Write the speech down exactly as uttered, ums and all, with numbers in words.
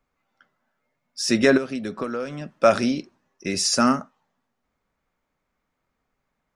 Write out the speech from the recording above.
Ses galeries de Cologne, Paris et St.